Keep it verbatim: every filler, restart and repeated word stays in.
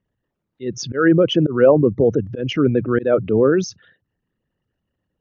It's very much in the realm of both adventure and the great outdoors.